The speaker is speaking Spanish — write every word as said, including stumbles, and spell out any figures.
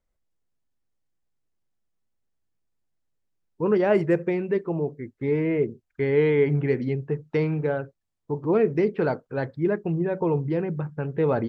Bueno, ya ahí depende como que qué, qué ingredientes tengas, porque bueno, de hecho la, la- aquí la comida colombiana es bastante variada.